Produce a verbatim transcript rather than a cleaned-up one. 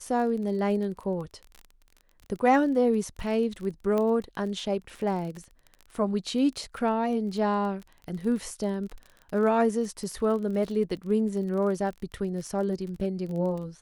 so in the lane and court. The ground there is paved with broad, unshaped flags, from which each cry and jar and hoof stamp arises to swell the medley that rings and roars up between the solid impending walls.